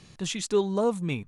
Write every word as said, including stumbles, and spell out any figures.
Does she still love me?